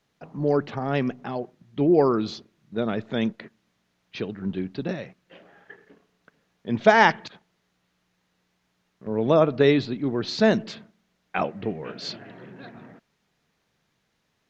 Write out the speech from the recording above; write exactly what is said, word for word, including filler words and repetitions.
more time outdoors than I think children do today. In fact, there were a lot of days that you were sent outdoors.